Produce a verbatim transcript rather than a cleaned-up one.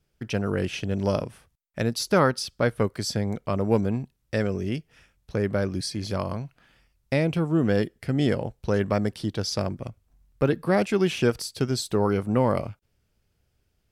regeneration and love. And it starts by focusing on a woman, Emily, played by Lucy Zhang, and her roommate, Camille, played by Makita Samba. But it gradually shifts to the story of Nora.